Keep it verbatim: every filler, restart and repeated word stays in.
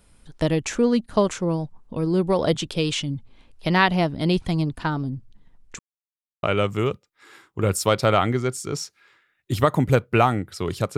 that a truly cultural or liberal education cannot have anything in common. Wird oder als zwei Teile angesetzt ist. Ich war komplett blank. So, ich hatte